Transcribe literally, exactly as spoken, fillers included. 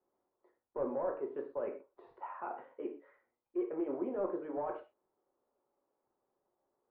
But Mark is just like, just how, it, it, I mean, we know because we watched